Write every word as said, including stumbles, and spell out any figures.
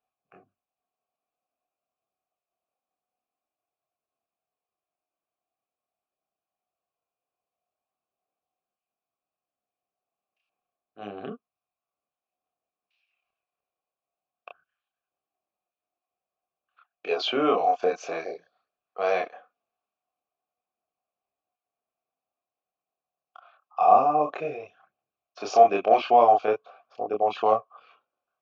Mhm. Bien sûr, en fait, c'est ouais. Ah OK. Ce sont des bons choix, en fait. Ce sont des bons choix.